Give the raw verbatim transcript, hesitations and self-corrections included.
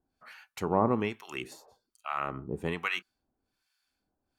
Toronto Maple Leafs. Um, if anybody